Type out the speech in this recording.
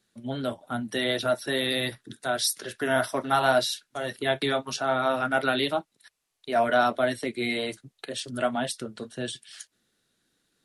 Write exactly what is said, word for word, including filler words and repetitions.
el mundo. Antes, hace las tres primeras jornadas, parecía que íbamos a ganar la Liga y ahora parece que, que es un drama esto. Entonces,